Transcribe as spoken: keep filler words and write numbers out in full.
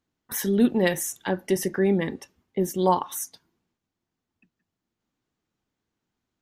absoluteness of disagreement is lost.